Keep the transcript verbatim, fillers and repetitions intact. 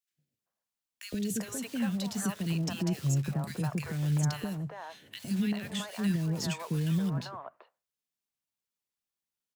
They were discussing how to disseminate details about Priska Garland's death, and who might actually know what was true or not.